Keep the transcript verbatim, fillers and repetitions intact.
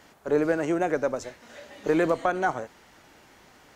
રેલવેના હ્યુના કહેતા પાછા રેલવે પપ્પા ના હોય